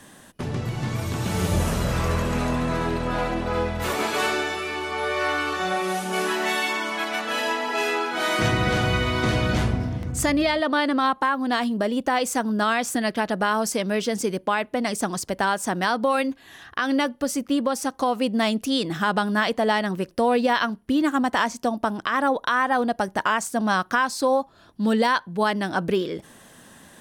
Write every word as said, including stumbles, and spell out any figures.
Sa nilalaman ng mga pangunahing balita, isang nurse na nagtatrabaho sa emergency department ng isang ospital sa Melbourne ang nagpositibo sa COVID nineteen habang naitala ng Victoria ang pinakamataas itong pang-araw-araw na pagtaas ng mga kaso mula buwan ng Abril.